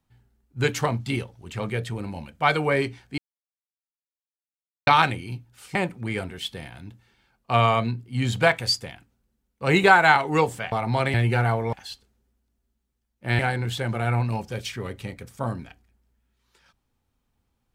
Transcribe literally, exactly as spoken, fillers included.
the Trump deal, which I'll get to in a moment. By the way, the Ghani, we understand, um, Uzbekistan. Well, he got out real fast, a lot of money, and he got out last. And I understand, but I don't know if that's true. I can't confirm that.